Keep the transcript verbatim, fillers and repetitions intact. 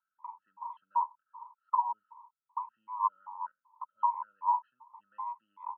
If you mention that schools, if you are part of the election, you may be